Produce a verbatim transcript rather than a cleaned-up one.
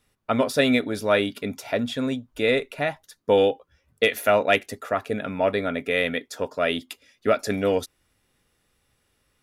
I'm not saying it was like intentionally gate kept, but it felt like to crack into modding on a game, it took like, you had to know